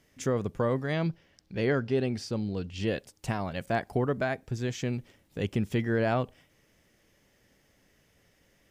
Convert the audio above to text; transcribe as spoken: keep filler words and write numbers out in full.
of the program, they are getting some legit talent. If that quarterback position, they can figure it out,